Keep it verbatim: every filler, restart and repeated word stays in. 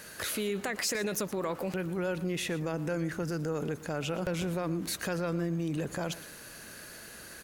Krwi tak średnio co pół roku. Regularnie się badam i chodzę do lekarza. Zażywam wskazane mi lekarstwa.